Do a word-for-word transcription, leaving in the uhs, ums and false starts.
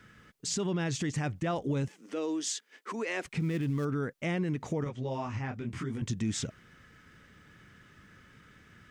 civil magistrates have dealt with those who have committed murder and in a court of law have been proven to do so.